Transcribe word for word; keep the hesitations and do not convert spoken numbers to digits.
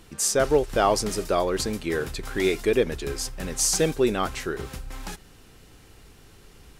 It's several thousands of dollars in gear to create good images, and it's simply not true.